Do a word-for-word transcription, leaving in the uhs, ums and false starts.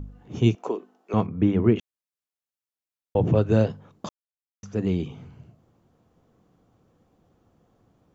He could not be reached for further custody.